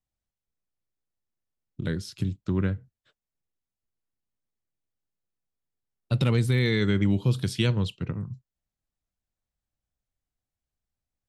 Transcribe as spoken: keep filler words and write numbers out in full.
La escritura. A través de, de dibujos que hacíamos, pero